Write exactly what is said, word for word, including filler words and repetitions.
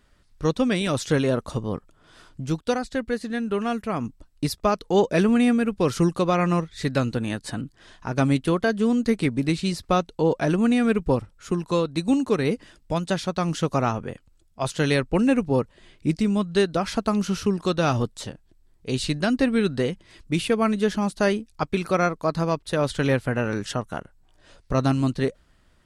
প্রথমেই অস্ট্রেলিয়ার খবর। যুক্তরাষ্ট্রের প্রেসিডেন্ট ডোনাল্ড ট্রাম্প ইস্পাত ও অ্যালুমিনিয়ামের উপর শুল্ক বাড়ানোর সিদ্ধান্ত নিয়েছেন। আগামী চৌঠা জুন থেকে বিদেশি ইস্পাত ও অ্যালুমিনিয়ামের উপর শুল্ক দ্বিগুণ করে পঞ্চাশ শতাংশ করা হবে। অস্ট্রেলিয়ার পণ্যের উপর ইতিমধ্যে দশ শতাংশ শুল্ক দেওয়া হচ্ছে। এই সিদ্ধান্তের বিরুদ্ধে বিশ্ব বাণিজ্য সংস্থায় আপিল করার কথা ভাবছে অস্ট্রেলিয়ার ফেডারেল সরকার। প্রধানমন্ত্রী